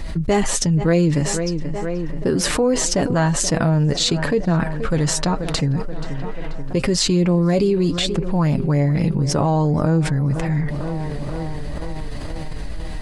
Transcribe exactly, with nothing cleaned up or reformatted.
best and bravest, but was forced at last to own that she could not put a stop to it, because she had already reached the point where it was all over with her.